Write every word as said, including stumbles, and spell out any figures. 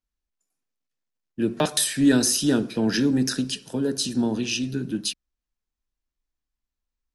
Le parc suit ainsi un plan géométrique relativement rigide de type